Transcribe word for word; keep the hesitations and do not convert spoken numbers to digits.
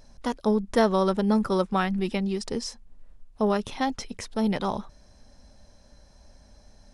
That old devil of an uncle of mine began Eustace. Oh, I can't explain it all.